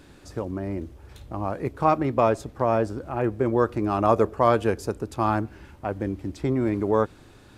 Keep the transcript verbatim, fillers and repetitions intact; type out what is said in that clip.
Hill, Maine. Uh, it caught me by surprise. I've been working on other projects at the time. I've been continuing to work